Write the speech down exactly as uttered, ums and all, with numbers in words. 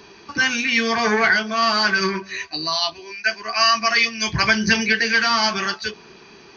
അല്ലാഹുവിന്റെ ഖുർആൻ പറയുന്നു, പ്രപഞ്ചം കിടുകിടാ വിറച്ചു